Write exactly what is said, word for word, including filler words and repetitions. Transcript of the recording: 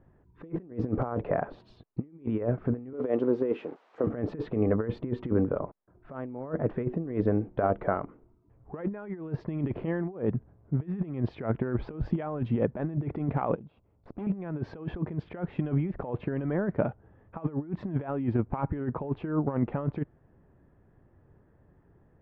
Faith and Reason Podcasts, new media for the new evangelization from Franciscan University of Steubenville. Find more at faith and reason dot com. Right now you're listening to Karen Wood, visiting instructor of sociology at Benedictine College, speaking on the social construction of youth culture in America, how the roots and values of popular culture run counter